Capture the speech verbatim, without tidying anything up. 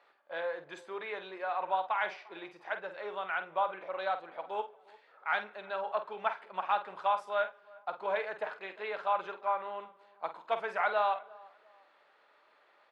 الدستورية اللي أربعة عشر اللي تتحدث أيضا عن باب الحريات والحقوق، عن أنه أكو محاكم خاصة، أكو هيئة تحقيقية خارج القانون، أكو قفز على